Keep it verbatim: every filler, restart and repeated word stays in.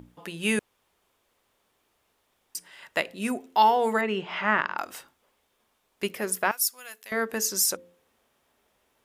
you that you already have, because that's what a therapist is supposed